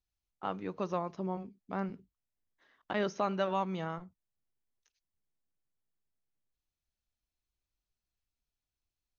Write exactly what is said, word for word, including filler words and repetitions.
Abi yok o zaman tamam. Ben iOS'tan devam ya.